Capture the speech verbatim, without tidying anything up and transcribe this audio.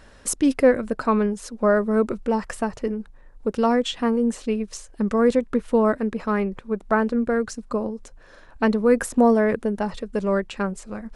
The Speaker of the Commons wore a robe of black satin, with large hanging sleeves, embroidered before and behind with Brandenburgs of gold, and a wig smaller than that of the Lord Chancellor.